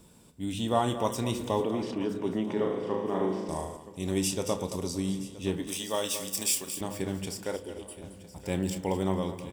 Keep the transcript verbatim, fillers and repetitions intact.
Využívání placených cloudových služeb podniky rok z roku narůstá. Nejnovější data potvrzují, že využívá již víc než čtvrtina firem v České republice a téměř polovina velkých.